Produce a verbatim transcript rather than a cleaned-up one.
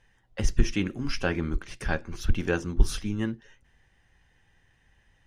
Es bestehen Umsteigemöglichkeiten zu diversen Buslinien.